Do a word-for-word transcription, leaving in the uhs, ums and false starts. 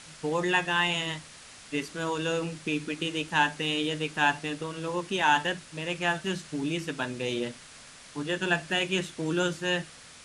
Board लगाए हैं जिसमें वो लोग पीपीटी दिखाते हैं, ये दिखाते हैं, तो उन लोगों की आदत मेरे ख्याल से स्कूल ही से बन गई है। मुझे तो लगता है कि स्कूलों से